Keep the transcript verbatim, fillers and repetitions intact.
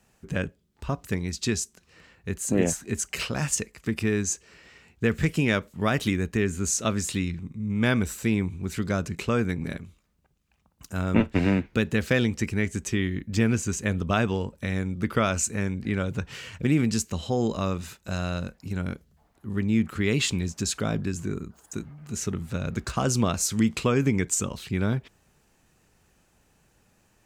That pup thing is just, it's, yeah. it's, it's classic because they're picking up rightly that there's this obviously mammoth theme with regard to clothing there. Um, mm-hmm. But they're failing to connect it to Genesis and the Bible and the cross. And, you know, the, I mean, even just the whole of, uh, you know, renewed creation is described as the, the, the sort of uh, the cosmos reclothing itself, you know?